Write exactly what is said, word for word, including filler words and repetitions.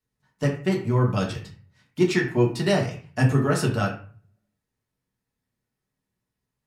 that fit your budget. Get your quote today at Progressive dot com.